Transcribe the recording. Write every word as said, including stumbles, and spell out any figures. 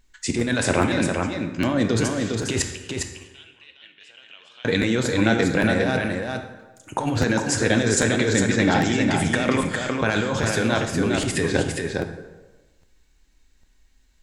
si tienen las herramientas, herramientas, ¿no? Entonces, ¿no? Entonces ¿qué es, qué es en ellos en una temprana edad? ¿Cómo será necesario que ellos empiecen a identificarlo para luego gestionar? Lo dijiste,